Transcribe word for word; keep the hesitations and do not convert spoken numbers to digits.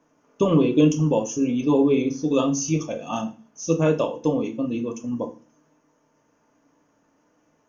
洞尾根城堡是一座位于苏格兰西海岸斯开岛洞尾根的一座城堡。